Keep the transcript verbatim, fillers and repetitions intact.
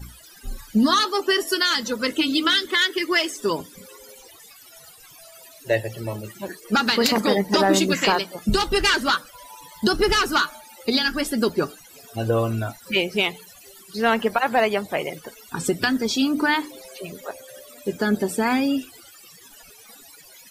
Nuovo personaggio, perché gli manca anche questo. Dai, facciamo un va bene, let's go. Doppio cinque stelle. Doppio Kazuha. Doppio Kazuha. Eliana, questo è doppio. Madonna. Sì, sì. Ci sono anche Barbara e Yanfei dentro. A settantacinque. cinque. settantasei.